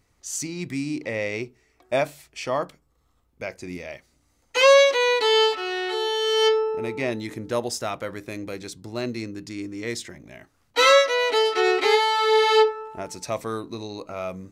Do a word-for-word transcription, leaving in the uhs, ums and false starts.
C, B, A, F sharp, back to the A. And again, you can double stop everything by just blending the D and the A string there. That's a tougher little um,